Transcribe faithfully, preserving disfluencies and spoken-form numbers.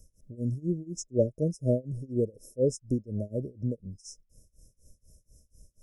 When he reached Welton's home, he would at first be denied admittance.